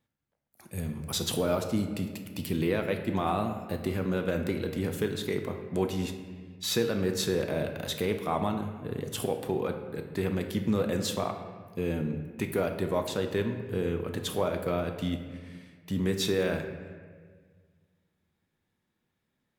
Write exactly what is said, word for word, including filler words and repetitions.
Øhm, og så tror jeg også, de, de, de kan lære rigtig meget af det her med at være en del af de her fællesskaber, hvor de selv er med til at, at skabe rammerne. Jeg tror på, at, at det her med at give dem noget ansvar, øhm, det gør, at det vokser i dem, øh, og det tror jeg gør, at de, de er med til at